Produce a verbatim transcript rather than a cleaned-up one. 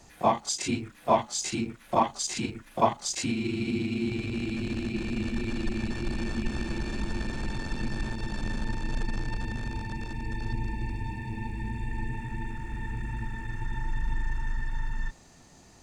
Fox T, Fox T, Fox T, Fox T.